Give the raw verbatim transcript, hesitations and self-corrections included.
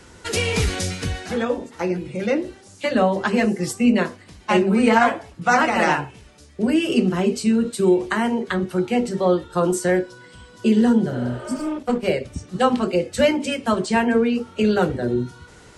Hello, I am Helen. Hello, I am Cristina. And, and we, we are Baccara. We invite you to an unforgettable concert in London. Don't forget, don't forget, twentieth of January in London.